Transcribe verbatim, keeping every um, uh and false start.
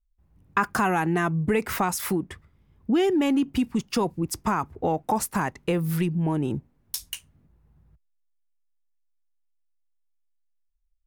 Akara na breakfast food wey many people chop with pap or custard every morning.